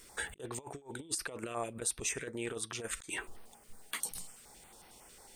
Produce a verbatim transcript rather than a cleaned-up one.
jak wokół ogniska dla bezpośredniej rozgrzewki.